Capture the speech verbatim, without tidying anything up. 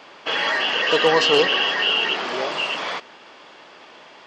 Ça commence à